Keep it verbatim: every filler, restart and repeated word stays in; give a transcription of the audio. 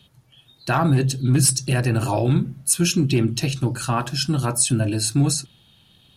Damit misst er den Raum zwischen dem technokratischen Rationalismus